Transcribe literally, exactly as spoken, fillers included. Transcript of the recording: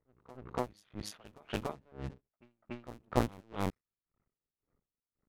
swojego przygody